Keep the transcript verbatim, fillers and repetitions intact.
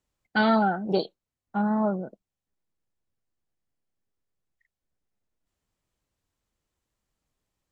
À vậy. Ờ.